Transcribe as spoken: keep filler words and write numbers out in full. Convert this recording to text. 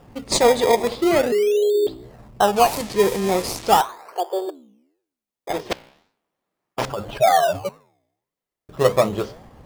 It shows you over here on what to do in those steps. But then... Grip, I'm just